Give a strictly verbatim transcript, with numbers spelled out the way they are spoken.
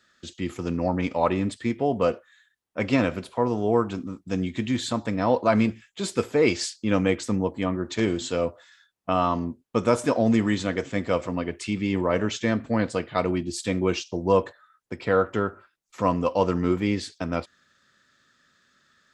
just be for the normie audience people. But again, if it's part of the lore, then you could do something else. I mean, just the face, you know, makes them look younger too. So, um, but that's the only reason I could think of from like a T V writer standpoint. It's like, how do we distinguish the look, the character from the other movies? And that's